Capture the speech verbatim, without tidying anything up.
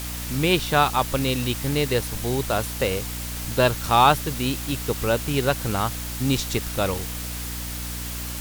म्हेशा अपने लिखने दे सबूत आस्तै दरखास्त दी इक प्रति रक्खना निश्चत करो।